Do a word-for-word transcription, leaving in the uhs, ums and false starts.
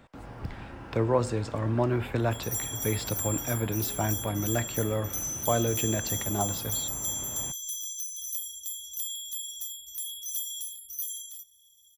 The roses are monophyletic based upon evidence found by molecular phylogenetic analysis.